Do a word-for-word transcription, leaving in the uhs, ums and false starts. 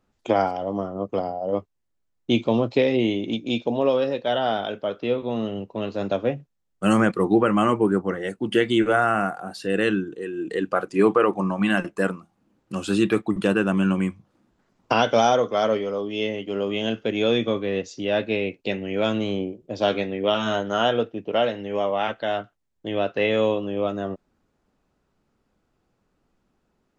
Claro, mano, claro. ¿Y cómo es que, y, y- y cómo lo ves de cara al partido con, con el Santa Fe? Bueno, me preocupa, hermano, porque por ahí escuché que iba a hacer el, el, el partido, pero con nómina alterna. No sé si tú escuchaste también lo mismo. Ah, claro, claro, yo lo vi, yo lo vi en el periódico que decía que, que no iba ni, o sea, que no iba nada de los titulares, no iba Vaca, no iba Teo, no iba nada.